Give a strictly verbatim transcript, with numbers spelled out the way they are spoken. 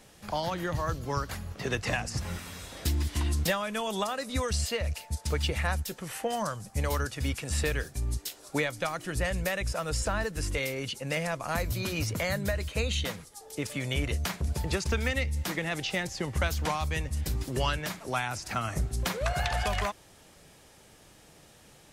all your hard work to the test. Now, I know a lot of you are sick, but you have to perform in order to be considered. We have doctors and medics on the side of the stage, and they have I Vs and medication if you need it. In just a minute, you're going to have a chance to impress Robin one last time. What's up, Robin?